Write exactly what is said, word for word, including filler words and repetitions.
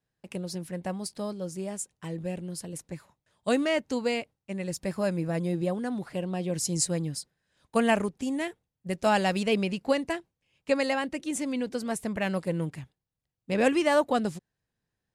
que nos enfrentamos todos los días al vernos al espejo. Hoy me detuve en el espejo de mi baño y vi a una mujer mayor sin sueños, con la rutina de toda la vida, y me di cuenta que me levanté quince minutos más temprano que nunca. Me había olvidado cuando fu-